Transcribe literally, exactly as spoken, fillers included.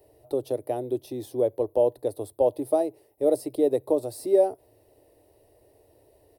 cercandoci su Apple Podcast o Spotify, e ora si chiede cosa sia